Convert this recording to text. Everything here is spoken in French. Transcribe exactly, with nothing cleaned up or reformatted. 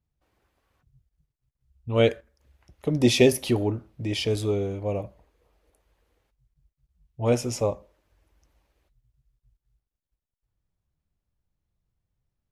Ouais. Comme des chaises qui roulent. Des chaises, euh, voilà. Ouais, c'est ça.